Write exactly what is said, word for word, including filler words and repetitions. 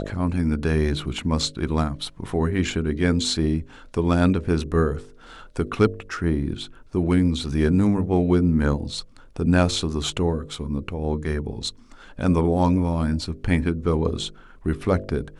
counting the days which must elapse before he should again see the land of his birth, the clipped trees, the wings of the innumerable windmills, the nests of the storks on the tall gables, and the long lines of painted villas reflected